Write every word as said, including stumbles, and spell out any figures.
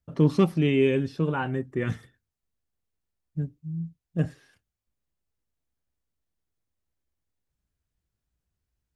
توصف لي الشغل على النت يعني.